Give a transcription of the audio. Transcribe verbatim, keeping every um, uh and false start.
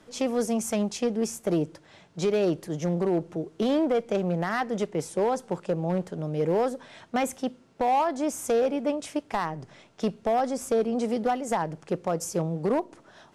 Objetivos em sentido estrito, direitos de um grupo indeterminado de pessoas, porque muito numeroso, mas que pode ser identificado, que pode ser individualizado, porque pode ser um grupo